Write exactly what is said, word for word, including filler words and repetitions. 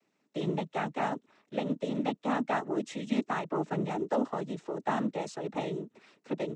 電力價格令電力價格會處於大部分人都可以負擔嘅水平，決定